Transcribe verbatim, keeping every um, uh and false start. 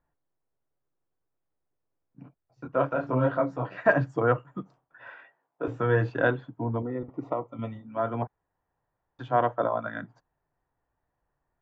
ستة واحد ألف تمنمية وخمسة وكان صغير بس ماشي ألف تمنمية وتسعة وتمانين معلومة مش هعرفها لو أنا يعني